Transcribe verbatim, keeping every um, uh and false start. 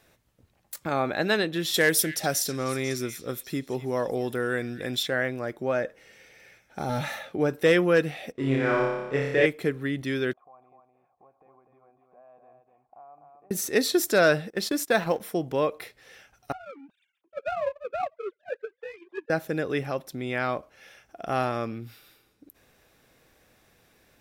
Um, and then it just shares some testimonies of, of people who are older and, and sharing like what uh, what they would, you know, if they could redo their twenties, what they would do instead. And, um, it's it's just a it's just a helpful book. Um, it definitely helped me out. Um,